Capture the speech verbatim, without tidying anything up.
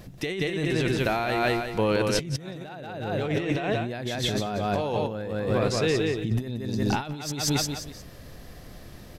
They didn't deserve to die, but he didn't die. Yo, he didn't die? He actually survived. Oh, what I say? He didn't. Obviously.